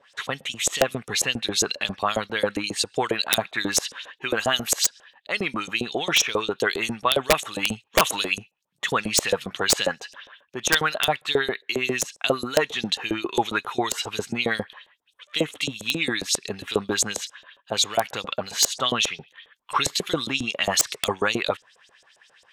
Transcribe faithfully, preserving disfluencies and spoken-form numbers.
twenty-seven percenters at Empire. They're the supporting actors who enhance any movie or show that they're in by roughly, roughly twenty-seven percent. The German actor is a legend who, over the course of his near fifty years in the film business, has racked up an astonishing Christopher Lee-esque array of